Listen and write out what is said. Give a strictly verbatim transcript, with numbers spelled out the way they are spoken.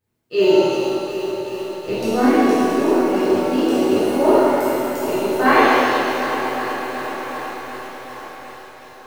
eight, eighty-one, eighty-two, eighty-three, eighty-four, eighty-five,